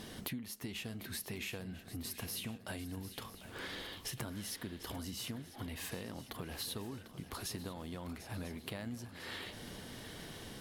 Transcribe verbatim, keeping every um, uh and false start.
Tulle Station to Station, une station à une autre. C'est un disque de transition, en effet, entre la soul du précédent Young Americans